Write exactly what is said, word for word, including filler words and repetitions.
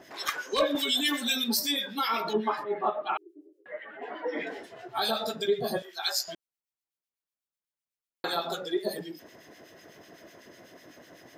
ونوليو للجديد نعرضوا المحطوطات تاعنا على قدر أهلي العسكري، على قدر أهلي